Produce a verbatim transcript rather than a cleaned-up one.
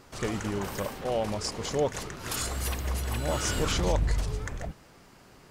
Ke idióta. Ó, maszkosok. Maszkosok.